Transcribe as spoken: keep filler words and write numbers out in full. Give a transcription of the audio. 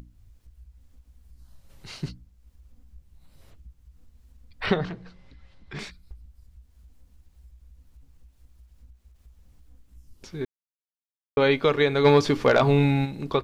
Sí. Tú ahí corriendo como si fueras un, un